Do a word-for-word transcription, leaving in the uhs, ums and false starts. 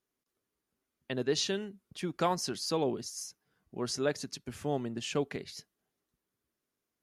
In addition, two concert soloists were selected to perform in the showcase.